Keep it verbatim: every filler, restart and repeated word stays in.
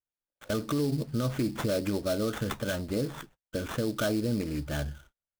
El club no fitxa jugadors estrangers pel seu caire militar.